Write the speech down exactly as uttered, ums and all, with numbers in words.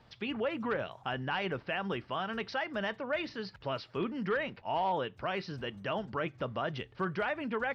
Speedway Grill, a night of family fun and excitement at the races, plus food and drink, all at prices that don't break the budget. For driving direct